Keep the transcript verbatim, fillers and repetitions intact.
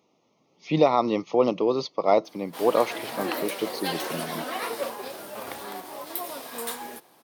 Viele haben die empfohlene Dosis bereits mit dem Brotaufstrich beim Frühstück zu sich genommen.